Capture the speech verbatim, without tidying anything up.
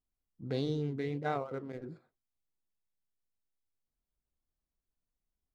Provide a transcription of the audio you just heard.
Bem, bem da hora mesmo.